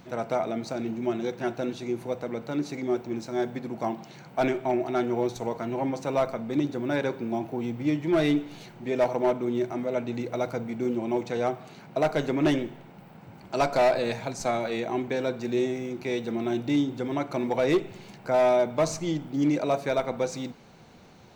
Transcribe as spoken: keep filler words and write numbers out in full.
tarata alamisa ni juma nɛgɛ kanɲɛ tan ni seegin fo ka taa bila tan ni seegin ma tɛmɛ sanga bi duuru kan ani anw an n'a ɲɔgɔn sɔrɔ ka ɲɔgɔn masala ka bɛn ni jamana yɛrɛ kunkanko ye bi ye juma ye bi ye lahɔrɔma don ye an bɛ ala deli ala ka bi don ɲɔgɔnnaw caya ala ka jamana in ala ka halisa an bɛɛ lajɛlen kɛ jamanaden jamana kanubaga ye ka basigi ɲini ala fɛ ala ka basigi